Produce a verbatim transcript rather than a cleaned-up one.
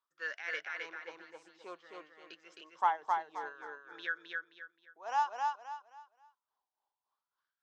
the added added added children existing prior to your mere mere mere mere. What up? What up? What up?